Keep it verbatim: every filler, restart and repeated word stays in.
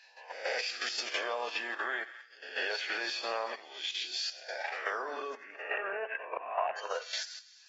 Experts in geology agree. Yesterday's tsunami was just a herald of an apocalypse.